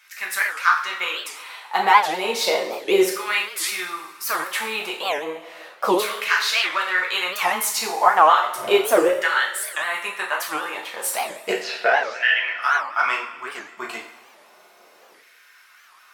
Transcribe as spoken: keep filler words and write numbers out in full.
can sort of captivate imagination is going to sort of trade in cultural cachet, whether it intends to or not. It sort of does, and I think that that's really interesting. It's fascinating. I, I mean, we could we could